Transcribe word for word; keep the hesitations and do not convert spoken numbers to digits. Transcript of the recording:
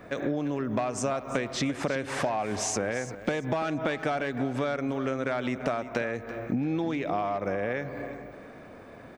unul bazat pe cifre false, pe bani pe care guvernul în realitate nu-i are,